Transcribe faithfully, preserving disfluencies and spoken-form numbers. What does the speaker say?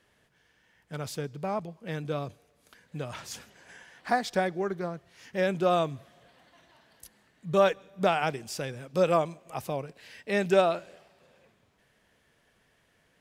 And I said, the Bible. And uh, no, hashtag Word of God. And, um, but, but I didn't say that, but um, I thought it. And uh,